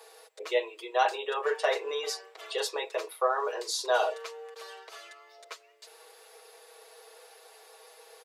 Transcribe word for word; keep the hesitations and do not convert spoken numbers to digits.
Again, you do not need to over tighten these, just make them firm and snug.